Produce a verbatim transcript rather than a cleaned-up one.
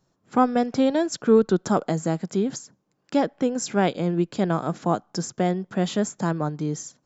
from maintenance crew to top executives get things right and we cannot afford to spend precious time on this